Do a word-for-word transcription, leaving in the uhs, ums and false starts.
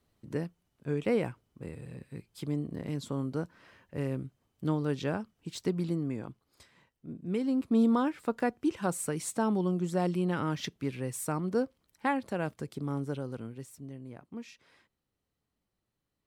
de öyle ya, e, kimin en sonunda e, ne olacağı hiç de bilinmiyor. Melling mimar fakat bilhassa İstanbul'un güzelliğine aşık bir ressamdı. Her taraftaki manzaraların resimlerini yapmış